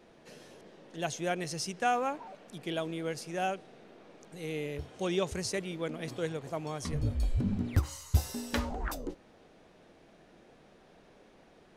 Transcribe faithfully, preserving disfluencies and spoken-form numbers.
la ciudad necesitaba y que la universidad eh, podía ofrecer, y bueno, esto es lo que estamos haciendo.